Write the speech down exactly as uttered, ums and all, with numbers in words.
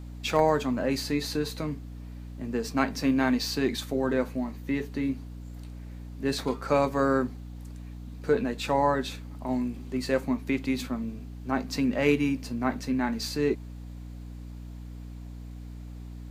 charge on the A C system in this nineteen ninety-six Ford F one fifty. This will cover putting a charge on these F one fifties from nineteen eighty to nineteen ninety-six.